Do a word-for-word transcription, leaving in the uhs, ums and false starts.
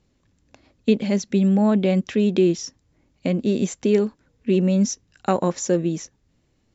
it has been more than three days and it is still remains out of service